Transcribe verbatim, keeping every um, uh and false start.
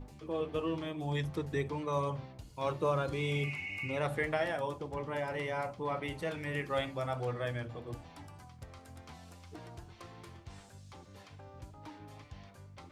तो जरूर मैं मूवीज तो देखूंगा। और और तो और अभी मेरा फ्रेंड आया, वो तो बोल रहा है अरे यार तू अभी चल मेरी ड्राइंग बना, बोल रहा है मेरे को तो।